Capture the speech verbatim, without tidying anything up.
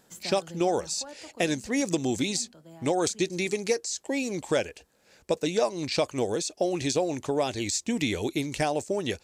Chuck Norris. And in three of the movies, Norris didn't even get screen credit. But the young Chuck Norris owned his own karate studio in California,